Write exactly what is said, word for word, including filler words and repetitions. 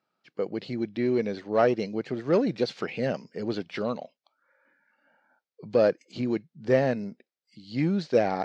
but what he would do in his writing, which was really just for him, it was a journal. But he would then use that